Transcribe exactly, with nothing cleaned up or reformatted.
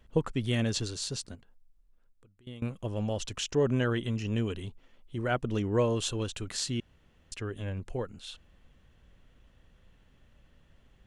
Hooke began as his assistant, but being of a most extraordinary ingenuity, he rapidly rose so as to exceed his master in importance.